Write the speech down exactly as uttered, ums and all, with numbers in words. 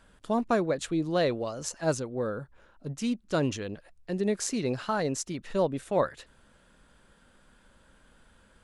The swamp by which we lay was, as it were, a deep dungeon, and an exceeding high and steep hill before it.